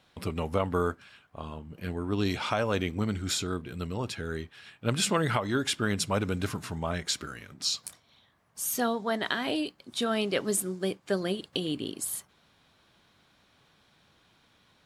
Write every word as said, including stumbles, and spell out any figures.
of November, um, and we're really highlighting women who served in the military. And I'm just wondering how your experience might have been different from my experience. So when I joined, it was late, the late eighties.